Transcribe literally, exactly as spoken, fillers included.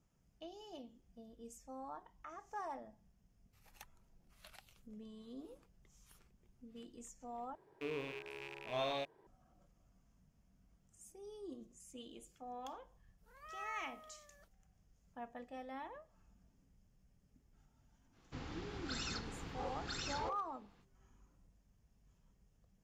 A. A is for apple. B. B is for C. C is for cat. Purple color. D is for dog.